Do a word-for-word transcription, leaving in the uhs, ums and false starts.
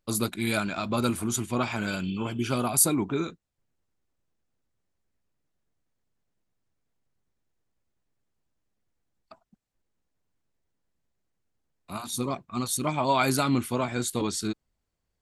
قصدك ايه يعني بدل فلوس الفرح نروح بيه شهر عسل وكده؟ انا الصراحه انا الصراحه اه عايز اعمل فرح يا اسطى، بس